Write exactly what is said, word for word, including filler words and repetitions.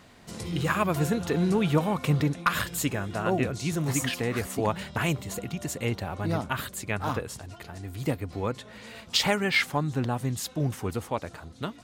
Ja, aber wir sind in New York in den achtzigern da. Oh, und diese Musik, stell dir vor, nein, das Lied ist älter, aber in ja. den achtzigern ah. hatte es eine kleine Wiedergeburt. Cherish von The Lovin' Spoonful, sofort erkannt, ne?